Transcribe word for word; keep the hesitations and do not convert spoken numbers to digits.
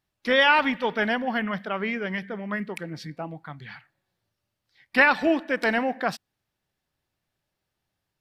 ¿Qué hábito tenemos en nuestra vida en este momento que necesitamos cambiar? ¿Qué ajuste tenemos que hacer?